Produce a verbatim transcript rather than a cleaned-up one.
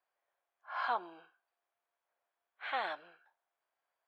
hum, ham.